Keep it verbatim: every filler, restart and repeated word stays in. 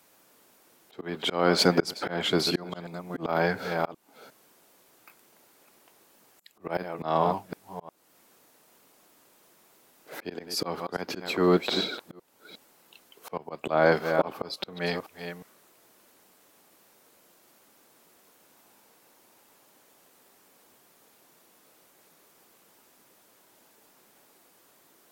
to rejoice in this precious human life right now, feelings of gratitude for what life offers to me.